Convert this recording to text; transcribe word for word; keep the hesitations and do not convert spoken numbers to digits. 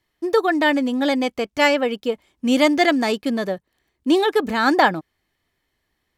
എന്തുകൊണ്ടാണ് നിങ്ങൾ എന്നെ തെറ്റായ വഴിക്ക് നിരന്തരം നയിക്കുന്നത്? നിങ്ങൾക്ക് ഭ്രാന്താണോ?